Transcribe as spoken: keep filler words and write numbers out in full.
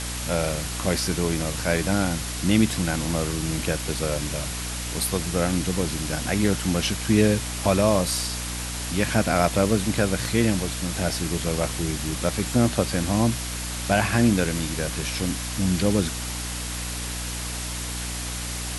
کایسدو اینا رو خریدن نمیتونن اونا رو روی نیمکت بذارن و استاد دارن اونجا بازی میدن. اگه یادتون باشه توی پالاس یه خط عقب‌تر بازی میکرد و خیلی هم بازیکن تاثیرگذار و خوبی بود و فکر کنم تاتنهام برای همین داره میگیرتش، چون اونجا بازی